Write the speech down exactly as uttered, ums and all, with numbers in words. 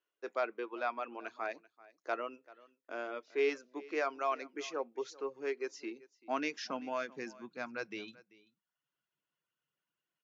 পারবে বলে আমার মনে হয়, কারণ ফেসবুকে আমরা অনেক বেশি অভ্যস্ত হয়ে গেছি, অনেক সময় ফেসবুকে আমরা দেই।